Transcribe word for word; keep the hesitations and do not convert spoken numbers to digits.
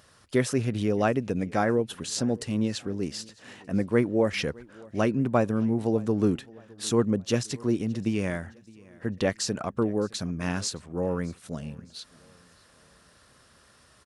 Scarcely had he alighted than the guy ropes were simultaneously released, and the great warship, lightened by the removal of the loot, soared majestically into the air, her decks and upper works a mass of roaring flames.